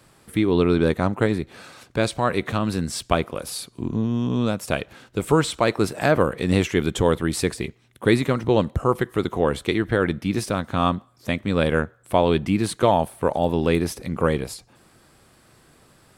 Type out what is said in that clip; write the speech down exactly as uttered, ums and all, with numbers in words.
feet will literally be like, I'm crazy. Best part, it comes in spikeless. Ooh, that's tight. The first spikeless ever in the history of the Tora three sixty. Crazy comfortable and perfect for the course. Get your pair at adidas dot com. Thank me later. Follow Adidas Golf for all the latest and greatest.